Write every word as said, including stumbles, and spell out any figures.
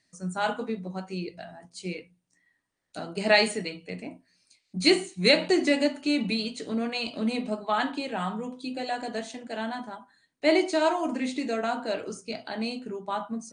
संसार को भी बहुत ही अच्छे गहराई से देखते थे। जिस व्यक्त जगत के बीच उन्होंने उन्हें भगवान के राम रूप की कला का दर्शन कराना था, पहले चारों ओर दृष्टि दौड़ाकर उसके अनेक रूपात्मक